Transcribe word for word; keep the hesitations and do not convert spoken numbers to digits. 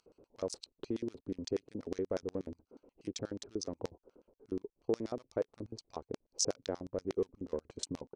Whilst tea was being taken away by the women, he turned to his uncle, who, pulling out a pipe from his pocket, sat down by the open door to smoke.